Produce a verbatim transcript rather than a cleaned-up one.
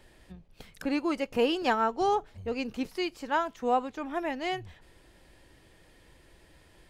그리고 이제 개인 양하고 여긴 딥 스위치랑 조합을 좀 하면은